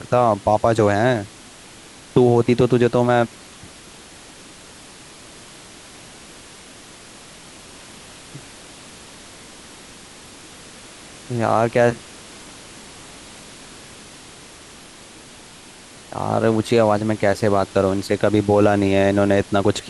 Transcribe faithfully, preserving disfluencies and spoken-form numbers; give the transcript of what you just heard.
था पापा जो हैं। तू होती तो तुझे तो मैं। यार क्या। यार ऊंची आवाज में कैसे बात करूं इनसे, कभी बोला नहीं है इन्होंने इतना कुछ